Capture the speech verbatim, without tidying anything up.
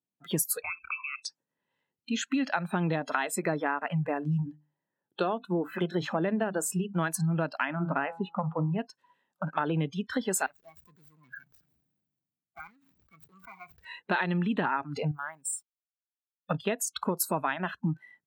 ich es zuerst gehört. Die spielt Anfang der dreißiger Jahre in Berlin. Dort, wo Friedrich Holländer das Lied neunzehnhunderteinunddreißig komponiert und Marlene Dietrich es als erste gesungen hat. Dann, ganz unverhofft, bei einem Liederabend in Mainz. Und jetzt, kurz vor Weihnachten,